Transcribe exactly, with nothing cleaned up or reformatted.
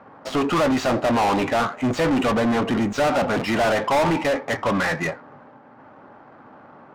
La struttura di Santa Monica in seguito venne utilizzata per girare comiche e commedie.